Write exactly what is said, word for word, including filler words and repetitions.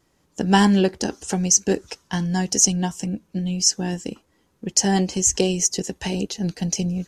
The man looked up from his book and, noticing nothing newsworthy, returned his gaze to the page and continued.